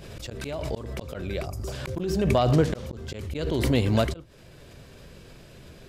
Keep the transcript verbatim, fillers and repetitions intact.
पीछा किया और पकड़ लिया। पुलिस ने बाद में ट्रक को चेक किया तो उसमें हिमाचल